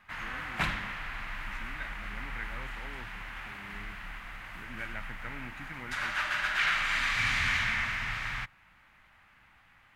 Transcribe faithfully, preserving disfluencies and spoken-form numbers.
Sí, la, la habíamos regado todos, eh, la, la afectamos muchísimo. El, el,